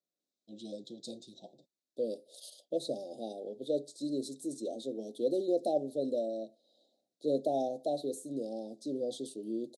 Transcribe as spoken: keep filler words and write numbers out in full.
我觉得就真挺好的。对，我想哈，我不知道仅仅是自己还是我觉得，应该大部分的这大大学四年啊，基本上是属于